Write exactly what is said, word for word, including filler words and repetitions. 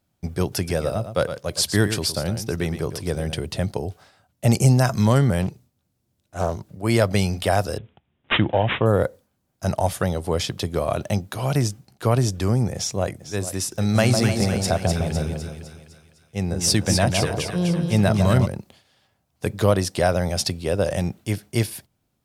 built together, together but, but like spiritual stones, stones they're being built, built together, together into a temple. And in that moment, um, we are being gathered to offer an offering of worship to God, and God is God is doing this. Like there's like, this amazing, amazing thing that's happening in the, in the supernatural, mm. in that moment, that God is gathering us together. And if if